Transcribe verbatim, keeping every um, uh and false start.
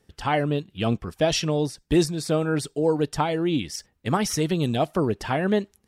Retirement, young professionals, business owners, or retirees. Am I saving enough for retirement?